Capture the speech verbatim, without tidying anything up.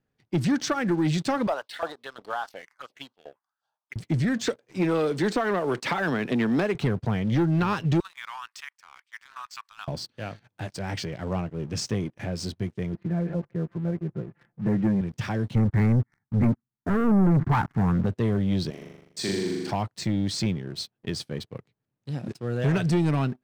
if you're trying to reach, you talk about a target demographic of people. If, if you're, you know, if you're talking about retirement and your Medicare plan, you're not doing it on TikTok. You're doing it on something else. Yeah. That's actually, ironically, the state has this big thing with United Healthcare for Medicare. They're doing an entire campaign. The only platform that they are using to talk to seniors is Facebook. Yeah, that's where they They're are. not doing it on